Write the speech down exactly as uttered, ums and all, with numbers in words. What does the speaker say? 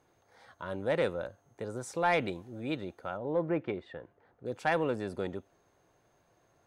and wherever there is a sliding, we require lubrication. The tribology is going to